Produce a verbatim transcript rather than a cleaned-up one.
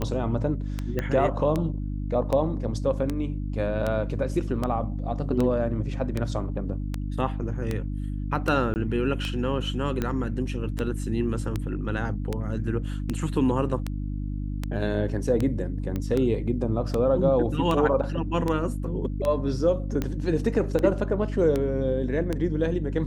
المصريه عامه دي حقيقة. كارقام كارقام كمستوى فني ك... كتاثير في الملعب، اعتقد مم. هو يعني مفيش حد بينافسه على المكان ده. صح، ده حقيقة. حتى اللي بيقول لك الشناوي الشناوي يا جدعان ما قدمش غير ثلاث سنين مثلا في الملاعب، وقاعد دلوقتي انت شفته النهارده آه كان سيء جدا، كان سيء جدا لاقصى درجه. وفي بيدور كوره على الكورة دخل بره يا اسطى هو. اه بالظبط. تف- تفتكر افتكر فاكر ماتش آه، الريال مدريد والاهلي ما كان